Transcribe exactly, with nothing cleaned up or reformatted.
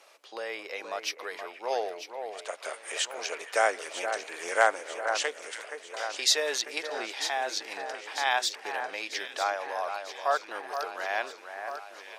play a much greater role. He says Italy has in the past been a major dialogue partner with Iran,